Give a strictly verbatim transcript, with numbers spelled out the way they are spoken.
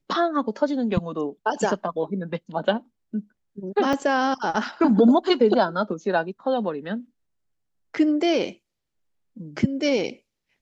팡 하고 터지는 경우도 맞아. 있었다고 했는데, 맞아? 음. 맞아. 그럼 못 먹게 되지 않아? 도시락이 터져버리면? 근데, 음. 근데